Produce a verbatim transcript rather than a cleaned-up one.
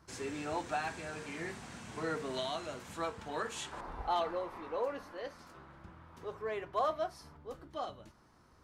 And you know, back out here where it belongs on the front porch. I don't know if you noticed this. Look right above us. Look above us.